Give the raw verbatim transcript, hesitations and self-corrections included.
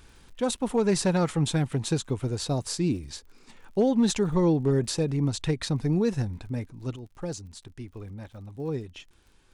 Just before they set out from San Francisco for the South Seas, old Mister Hurlbird said he must take something with him to make little presents to people he met on the voyage.